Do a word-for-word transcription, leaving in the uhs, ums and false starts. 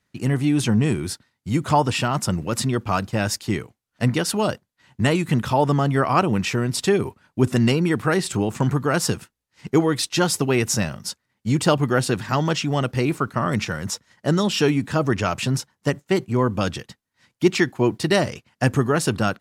Interviews or news, you call the shots on what's in your podcast queue. And guess what? Now you can call them on your auto insurance too with the Name Your Price tool from Progressive. It works just the way it sounds. You tell Progressive how much you want to pay for car insurance, and they'll show you coverage options that fit your budget. Get your quote today at progressive dot